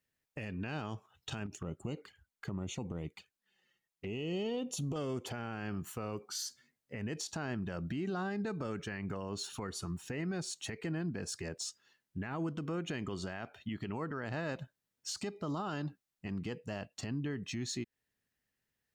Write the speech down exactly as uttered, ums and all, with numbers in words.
And now, time for a quick commercial break. It's bow time, folks. And it's time to beeline to Bojangles for some famous chicken and biscuits. Now with the Bojangles app, you can order ahead, skip the line, and get that tender, juicy